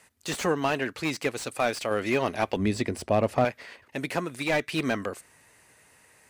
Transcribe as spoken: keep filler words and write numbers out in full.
Just a reminder to please give us a five-star review on Apple Music and Spotify, and become a V I P member.